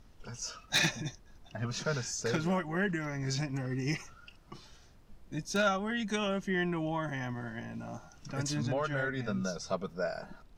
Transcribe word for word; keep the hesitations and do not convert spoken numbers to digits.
That's. I was trying to say. Because what we're doing isn't nerdy. It's uh, where you go if you're into Warhammer and uh, Dungeons and Dragons. It's more nerdy than this. How about that?